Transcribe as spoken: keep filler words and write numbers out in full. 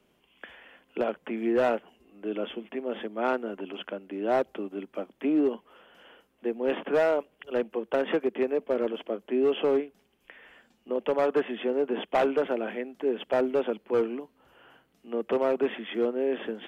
la actividad de las últimas semanas de los candidatos del partido demuestra la importancia que tiene para los partidos hoy no tomar decisiones de espaldas a la gente, de espaldas al pueblo, no tomar decisiones en